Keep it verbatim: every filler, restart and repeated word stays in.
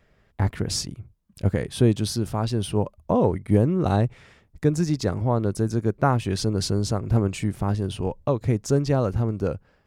accuracy。OK， 所以就是发现说，哦，原来跟自己讲话呢，在这个大学生的身上，他们去发现说，哦，可以增加了他们的